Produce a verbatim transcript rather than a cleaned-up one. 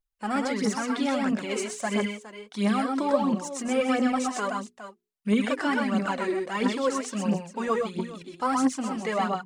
ななじゅうさんぎあんが提出され、議案等の説明がありました。むいかかんにわたる代表質問及び一般質問では、